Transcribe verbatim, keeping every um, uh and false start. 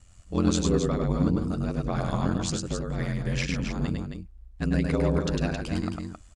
One is lured by women, another by honors, the third by ambition or money, and they go over to that camp.